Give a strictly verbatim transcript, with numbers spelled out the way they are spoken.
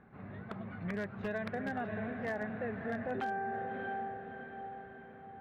మీరు వచ్చారంటే నేను అతను గ్యారంటీ వెళ్ళిపోయింటాను.